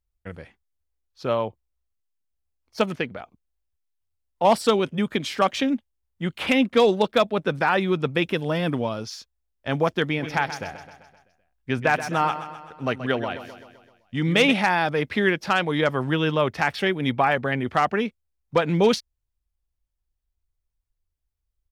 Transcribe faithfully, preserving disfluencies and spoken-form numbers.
going to be. So something to think about. Also with new construction, you can't go look up what the value of the vacant land was and what they're being taxed at, because that's not like real life. You may have a period of time where you have a really low tax rate when you buy a brand new property, but in most